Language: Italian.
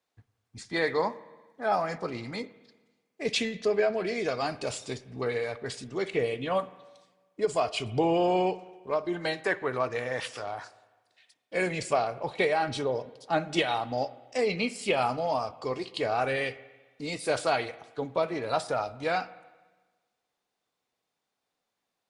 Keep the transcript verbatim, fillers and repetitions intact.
Mi spiego? Eravamo nei Polimi e ci troviamo lì davanti a, ste due- a questi due canyon. Io faccio, boh, probabilmente è quello a destra. E lui mi fa, ok Angelo, andiamo. E iniziamo a corricchiare, inizia, sai, a scomparire la sabbia.